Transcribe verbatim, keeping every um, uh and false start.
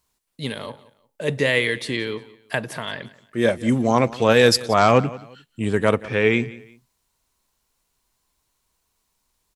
you know, a day or two at a time. But yeah, if you want to play as Cloud, you either got to pay